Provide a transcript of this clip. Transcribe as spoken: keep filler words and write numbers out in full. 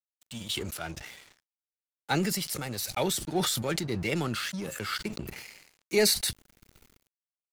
die ich empfand. Angesichts meines Ausbruchs wollte der Dämon schier ersticken. Erst